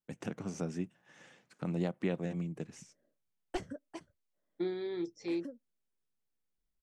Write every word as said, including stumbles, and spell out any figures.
meter cosas así, es cuando ya pierde mi interés. Mm, sí.